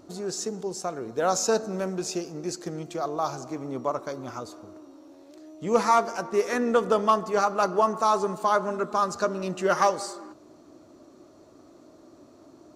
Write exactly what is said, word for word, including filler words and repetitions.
gives you a simple salary. There are certain members here in this community, Allah has given you barakah in your household. You have, at the end of the month, you have like one thousand five hundred pounds coming into your house.